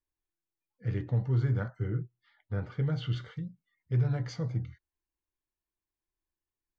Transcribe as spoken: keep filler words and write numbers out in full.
Elle est composée d'un E, d'un tréma souscrit et d'un accent aigu.